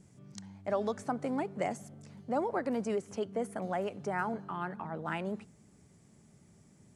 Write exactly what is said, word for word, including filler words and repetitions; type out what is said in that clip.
It'll look something like this. Then what we're gonna do is take this and lay it down on our lining.